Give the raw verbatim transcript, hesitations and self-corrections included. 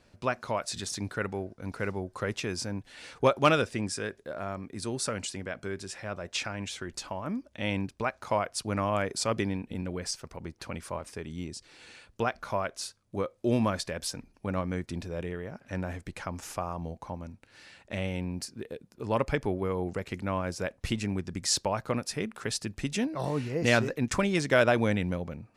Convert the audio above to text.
Black kites are just incredible, incredible creatures. And what, one of the things that um, is also interesting about birds is how they change through time. And black kites, when I, so I've been in, in the West for probably twenty-five, thirty years, black kites were almost absent when I moved into that area, and they have become far more common. And a lot of people will recognise that pigeon with the big spike on its head, crested pigeon. Oh, yes. Now, yeah. and twenty years ago, they weren't in Melbourne.